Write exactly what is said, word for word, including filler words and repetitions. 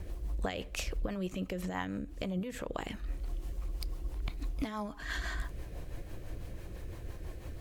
like when we think of them in a neutral way. Now,